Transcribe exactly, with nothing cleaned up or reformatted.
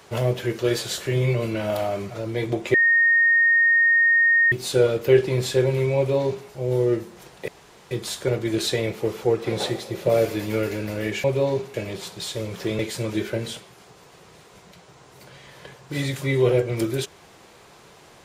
Now to replace the screen on um, a MacBook Air. It's a thirteen seventy model, or it's going to be the same for fourteen sixty-five, the newer generation model, and it's the same thing, makes no difference. Basically what happened with this